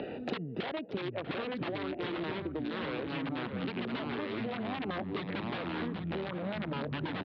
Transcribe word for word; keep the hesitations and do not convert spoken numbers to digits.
to dedicate a firstborn animal to the Lord, because that firstborn animal is the firstborn animal